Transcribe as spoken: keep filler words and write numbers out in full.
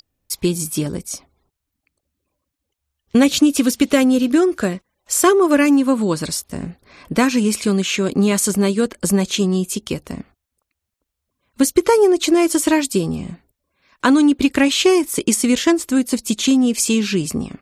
успеть сделать. Начните воспитание ребенка с самого раннего возраста, даже если он еще не осознает значение этикета. Воспитание начинается с рождения. Оно не прекращается и совершенствуется в течение всей жизни.